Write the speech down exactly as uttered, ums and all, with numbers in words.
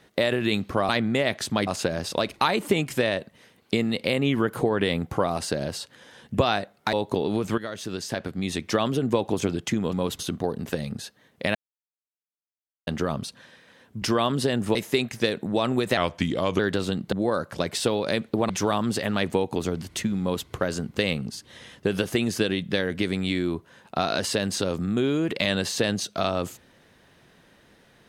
editing process, my mix, my process. Like, I think that in any recording process, but I, vocal with regards to this type of music, drums and vocals are the two most important things, and and drums, drums and vo- I think that one without the other doesn't work. Like, so I, when drums and my vocals are the two most present things, they're the things that are, that are giving you uh, a sense of mood and a sense of